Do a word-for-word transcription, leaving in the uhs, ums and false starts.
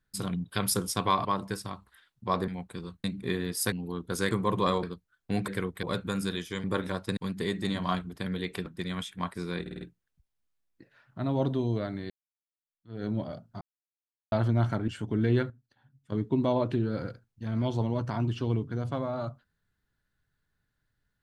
مثلا خمسة لسبعة، أربعة لتسعة، وبعدين وكده إيه، السكن وبذاكر برضه أو كده. ممكن كده وكده. أوقات بنزل الجيم برجع تاني. وأنت إيه الدنيا معاك؟ بتعمل إيه كده؟ الدنيا ماشية معاك إزاي؟ انا برضو يعني آه، م- عارف ان انا خريج في كليه، فبيكون بقى وقت، يعني معظم الوقت عندي شغل وكده، فبقى